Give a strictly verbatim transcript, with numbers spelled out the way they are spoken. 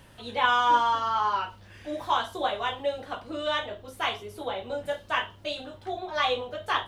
อีดอกกูขอสวยวันหนึ่งค่ะเพื่อนเดี๋ยวกูใส่สวยๆมึงจะจัดธีมลูกทุ่งอะไรมึงก็จัด